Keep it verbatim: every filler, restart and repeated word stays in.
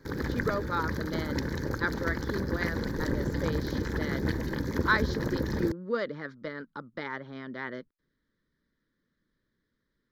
She broke off, and then, after a keen glance at his face, she said, "I should think you would have been a bad hand at it."